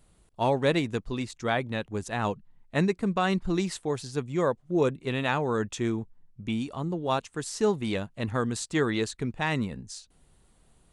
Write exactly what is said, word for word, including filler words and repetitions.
Already the police dragnet was out, and the combined police forces of Europe would, in an hour or two, be on the watch for Sylvia and her mysterious companions.